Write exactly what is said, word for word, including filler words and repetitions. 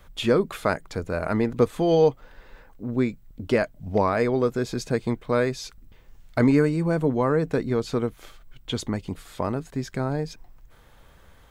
joke factor there. I mean, before we get why all of this is taking place, I mean, are you ever worried that you're sort of just making fun of these guys?